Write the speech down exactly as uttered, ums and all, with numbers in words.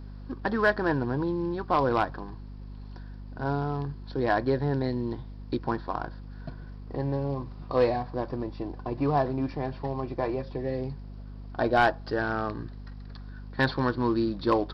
I do recommend them. I mean, you'll probably like them. Um, so yeah, I give him an eight point five. And um, oh yeah, I forgot to mention, I do have a new Transformers I got yesterday. I got um, Transformers movie Jolt.